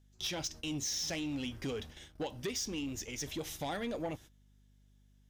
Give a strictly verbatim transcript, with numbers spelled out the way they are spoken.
just insanely good. What this means is if you're firing at one of